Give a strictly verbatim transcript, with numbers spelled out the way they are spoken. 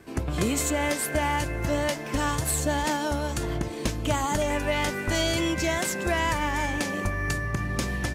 He says that Picasso got everything just right.